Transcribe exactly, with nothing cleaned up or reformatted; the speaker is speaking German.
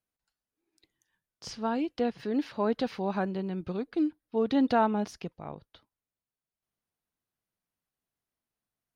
Zwei der fünf heute vorhandenen Brücken wurden damals gebaut.